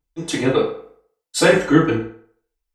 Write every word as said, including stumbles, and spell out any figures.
together. Saved grouping.